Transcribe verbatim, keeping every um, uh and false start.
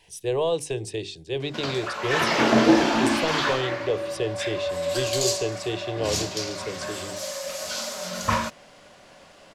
They're all sensations. Everything you experience is some kind of sensation, visual sensation, auditory sensation.